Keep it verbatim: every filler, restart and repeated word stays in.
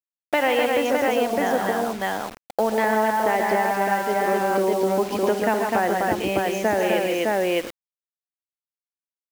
Pero ahí empezó, pero ahí empezó como una, una batalla de pronto un poquito campal, eh, saber, saber